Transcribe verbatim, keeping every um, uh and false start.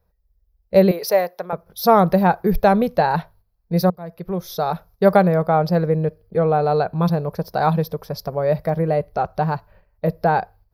Eli se, että mä saan tehdä yhtään mitään, niin se on kaikki plussaa. Jokainen, joka on selvinnyt jollain lailla masennuksesta tai ahdistuksesta, voi ehkä rileittaa tähän, että